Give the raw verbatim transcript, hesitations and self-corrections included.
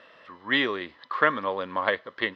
really criminal in my opinion.